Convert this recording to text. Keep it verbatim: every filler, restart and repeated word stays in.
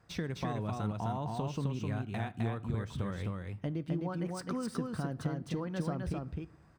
sure to follow, sure to follow us on, us on all, all social, social media, media at, at Your Queer Story. Story. And if you, and want, if you exclusive want exclusive content, content join us join on, us on Patreon.